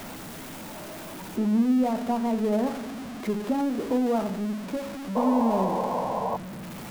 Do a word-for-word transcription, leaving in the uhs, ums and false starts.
Il n'y a par ailleurs que quinze Howard Beak dans le monde.